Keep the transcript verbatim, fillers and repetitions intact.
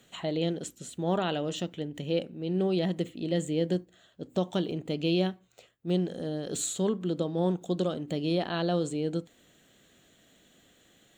حاليا استثمار على وشك الانتهاء منه يهدف إلى زيادة الطاقة الإنتاجية من الصلب لضمان قدرة إنتاجية أعلى وزيادة